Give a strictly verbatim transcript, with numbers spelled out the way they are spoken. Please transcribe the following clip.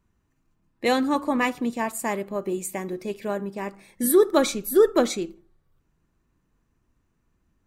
به آنها کمک میکرد سر پا بایستند و تکرار میکرد زود باشید، زود باشید.